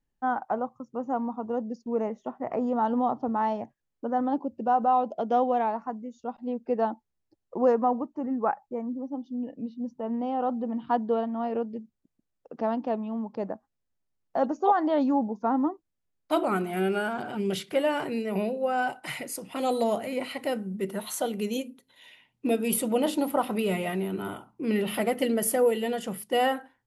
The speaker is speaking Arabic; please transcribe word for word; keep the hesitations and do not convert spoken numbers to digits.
الخص مثلا محاضرات بسهوله، يشرح لي اي معلومه واقفه معايا، بدل ما انا كنت بقى بقعد ادور على حد يشرح لي وكده. وموجود طول الوقت، يعني انت مثلا مش مش مستنيه رد من حد، ولا ان هو يرد كمان كام يوم وكده. آه، بس طبعا ليه عيوبه، فاهمه. طبعا يعني انا المشكله ان هو سبحان الله اي حاجه بتحصل جديد ما بيسيبوناش نفرح بيها. يعني انا من الحاجات المساوئ اللي انا شفتها